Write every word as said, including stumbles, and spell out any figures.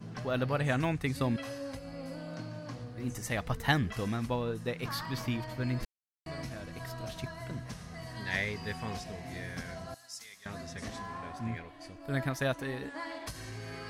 Eller var det här någonting som, inte säga patent då, men var det exklusivt för Nintendo med de här extra chippen? Nej, det fanns nog eh, Sega hade säkert sådana lösningar mm. också. Så jag kan säga att eh,